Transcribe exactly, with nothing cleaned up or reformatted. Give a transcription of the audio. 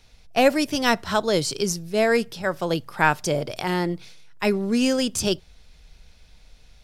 Everything I publish is very carefully crafted, and I really take